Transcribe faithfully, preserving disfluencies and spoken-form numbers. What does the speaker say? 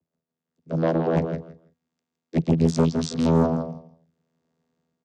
No matter what, we can do something small.